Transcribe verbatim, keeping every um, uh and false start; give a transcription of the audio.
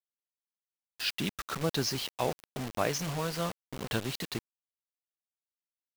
Stieb kümmerte sich auch um Waisenhäuser und unterrichtete